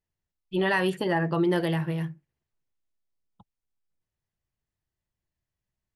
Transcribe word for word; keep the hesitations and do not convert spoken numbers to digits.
Si no la viste, te recomiendo que las veas.